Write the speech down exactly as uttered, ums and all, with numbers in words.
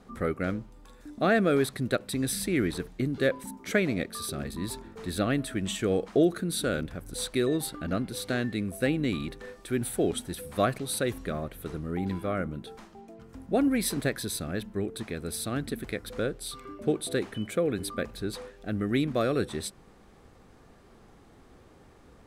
programme, I M O is conducting a series of in-depth training exercises designed to ensure all concerned have the skills and understanding they need to enforce this vital safeguard for the marine environment. One recent exercise brought together scientific experts, port state control inspectors and marine biologists